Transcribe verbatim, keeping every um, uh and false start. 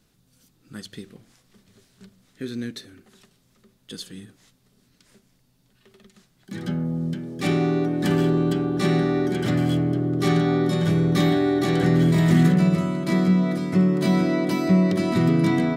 Nice people. Here's a new tune, just for you.